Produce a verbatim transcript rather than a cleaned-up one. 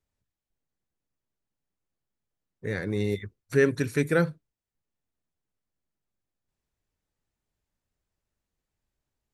يعني فهمت الفكرة؟